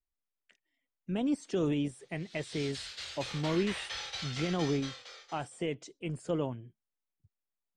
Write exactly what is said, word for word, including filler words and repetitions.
Many stories and essays of Maurice Genevoix are set in Solon.